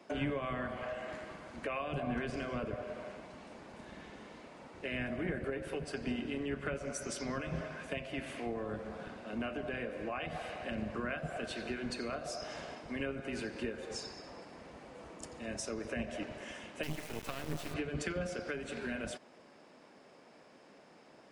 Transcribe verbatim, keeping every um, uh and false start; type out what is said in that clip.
You are God and there is no other. And we are grateful to be in your presence this morning. Thank you for another day of life and breath that you've given to us. We know that these are gifts. And so we thank you. Thank you for the time that you've given to us. I pray that you grant us